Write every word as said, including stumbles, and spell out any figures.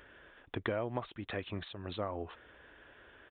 The girl must be taking some resolve.